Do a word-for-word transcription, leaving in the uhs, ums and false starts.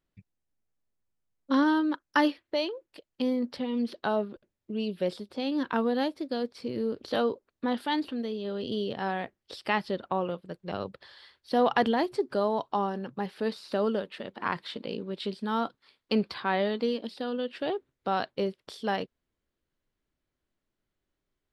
Um, I think in terms of revisiting, I would like to go to, so my friends from the U A E are scattered all over the globe. So I'd like to go on my first solo trip actually, which is not entirely a solo trip, but it's like